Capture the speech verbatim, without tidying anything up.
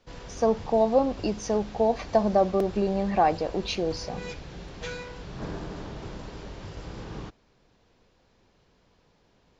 Целковым, и Целков тогда был в Ленинграде, учился.